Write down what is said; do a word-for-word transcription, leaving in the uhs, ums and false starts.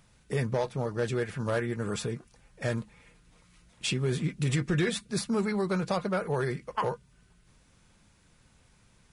in Baltimore, graduated from Rider University, and she was. Did you produce this movie we're going to talk about, or? or